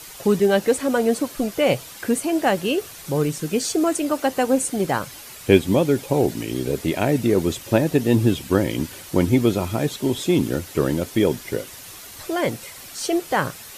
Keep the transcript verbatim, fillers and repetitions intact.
고등학교 삼 학년 소풍 때 그 생각이 머릿속에 심어진 것 같다고 했습니다. His mother told me that the idea was planted in his brain when he was a high school senior during a field trip. Plant, 심다.